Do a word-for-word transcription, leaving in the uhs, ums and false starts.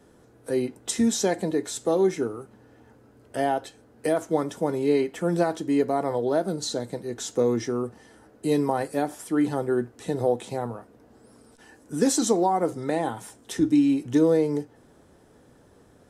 a two-second exposure at f one twenty-eight turns out to be about an eleven-second exposure in my f three hundred pinhole camera. This is a lot of math to be doing